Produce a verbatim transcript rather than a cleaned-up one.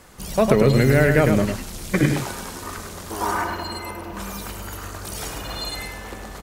I thought there was, maybe I already got them though.